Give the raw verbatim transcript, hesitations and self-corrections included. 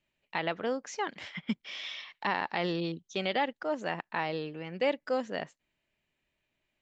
a la producción, a- al generar cosas, al vender cosas.